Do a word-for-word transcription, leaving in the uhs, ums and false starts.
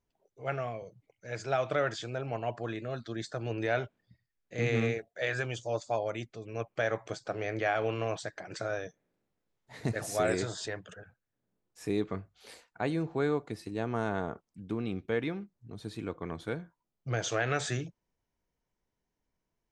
Bueno, es la otra versión del Monopoly, ¿no? El Turista Mundial. Ujú. Eh, es de mis juegos favoritos, ¿no? Pero pues también ya uno se cansa de, de jugar eso Sí, siempre. sí, pues. Hay un juego que se llama Dune Imperium, no sé si lo conoces. Me suena así.